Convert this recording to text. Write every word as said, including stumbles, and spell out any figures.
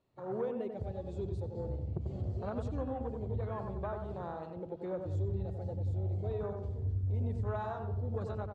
huenda ikafanya vizuri sokoni. Na namshukuru Mungu nimekuja kama mwimbaji na nimepokelewa vizuri, nafanya vizuri. Kwa hiyo hii ni furaha yangu kubwa sana.